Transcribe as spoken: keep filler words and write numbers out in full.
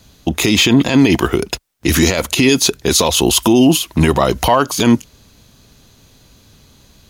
location, and neighborhood. If you have kids, it's also schools, nearby parks, and